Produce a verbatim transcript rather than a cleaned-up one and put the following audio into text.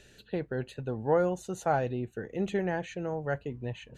Paper to the Royal Society for International Recognition.